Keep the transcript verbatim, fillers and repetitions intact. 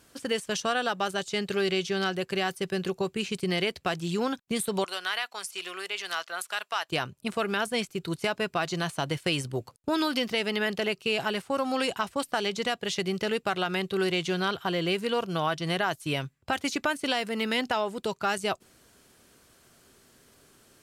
se desfășoară la baza Centrului Regional de Creație pentru Copii și Tineret Padiun, din subordonarea Consiliului Regional Transcarpatia, informează instituția pe pagina sa de Facebook. Unul dintre evenimentele cheie ale forumului a fost alegerea președintelui Parlamentului Regional al elevilor Noua Generație. Participanții la eveniment au avut ocazia